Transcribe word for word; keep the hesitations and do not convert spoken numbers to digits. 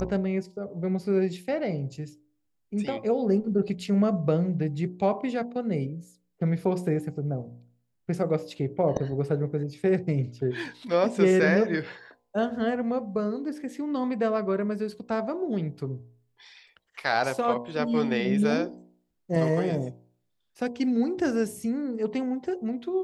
também vemos coisas diferentes. Então, Sim. eu lembro que tinha uma banda de pop japonês. Eu me forcei assim, eu falei, não, o pessoal gosta de K-pop, eu vou gostar de uma coisa diferente. Nossa, E era uma, sério? aham, era uma banda, eu esqueci o nome dela agora, mas eu escutava muito. Cara, Só pop que japonês é... mu- Não conheço. é, só que muitas assim, eu tenho muita, muito